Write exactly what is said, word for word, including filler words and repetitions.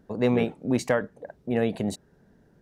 Then we, we start, you know, you can